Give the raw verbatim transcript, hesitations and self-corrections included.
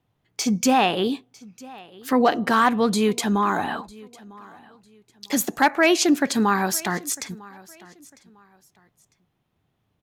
today for what God will do tomorrow. Because the preparation for tomorrow starts tomorrow.